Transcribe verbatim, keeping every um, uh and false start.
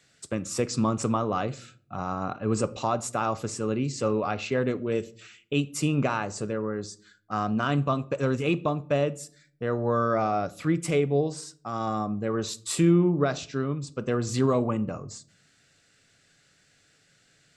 spent six months of my life. Uh, it was a pod style facility. So I shared it with eighteen guys. So there was um, nine bunk, there was eight bunk beds. There were uh, three tables. Um, there was two restrooms, but there was zero windows.